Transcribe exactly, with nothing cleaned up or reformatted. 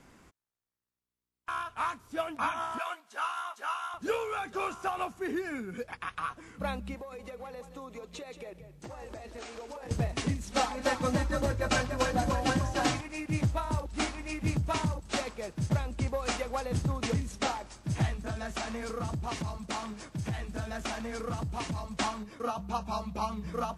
Action, action, chao, chao. You record start off here. Frankie Boy llegó al estudio, check it. Vuelve, te digo, vuelve. It's back. Escondete porque Frankie Boy va a comenzar. Pau, pau, check it. Frankie Boy llegó al estudio. It's back. Entrales en el rap pam pam. Entrales en el rap pam pam. Rap pam pam. Rap